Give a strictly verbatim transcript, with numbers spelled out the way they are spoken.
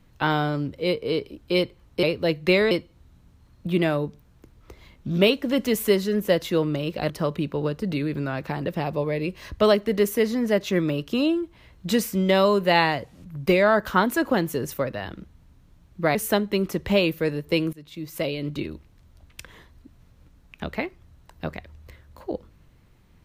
Um, it, it, it, it like there, it, you know, make the decisions that you'll make. I tell people what to do, even though I kind of have already, but like the decisions that you're making, just know that there are consequences for them, right? There's something to pay for the things that you say and do. Okay. Okay. Cool.